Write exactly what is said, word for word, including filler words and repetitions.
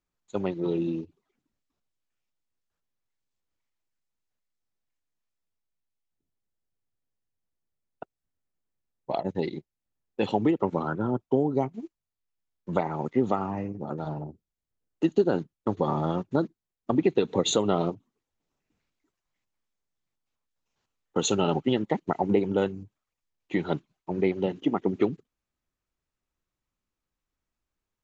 cho mọi người. Vợ thì tôi không biết là vợ nó cố gắng vào cái vai gọi là tức tức là trong vợ nó, không biết cái từ persona. Persona là một cái nhân cách mà ông đem lên truyền hình, ông đem lên trước mặt công chúng.